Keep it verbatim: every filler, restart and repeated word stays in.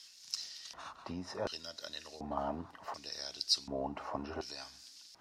Dies erinnert an den Roman "Von der Erde zum Mond" von Jules Verne.